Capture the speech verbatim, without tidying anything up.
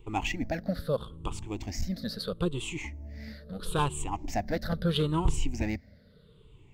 marché, mais pas le confort, parce que votre Sims ne s'assoit pas dessus. Donc ça, c'est un, ça peut être un peu gênant si vous avez